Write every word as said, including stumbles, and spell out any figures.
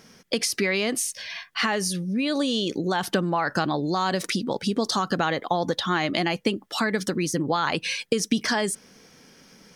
experience has really left a mark on a lot of people. People talk about it all the time. And I think part of the reason why is because